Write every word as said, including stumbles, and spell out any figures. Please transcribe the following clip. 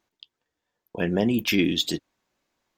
When many Jews did